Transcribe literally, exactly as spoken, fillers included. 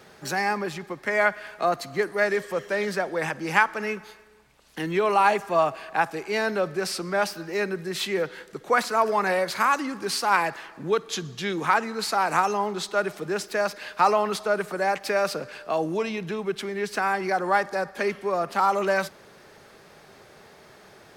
exam, as you prepare uh, to get ready for things that will be happening in your life uh, at the end of this semester, the end of this year, the question I want to ask, how do you decide what to do? How do you decide how long to study for this test, how long to study for that test? Uh, uh, what do you do between this time? You got to write that paper, uh, Tyler last